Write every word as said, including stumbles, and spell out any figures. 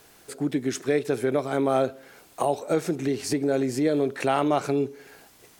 Das gute Gespräch, dass wir noch einmal auch öffentlich signalisieren und klar machen,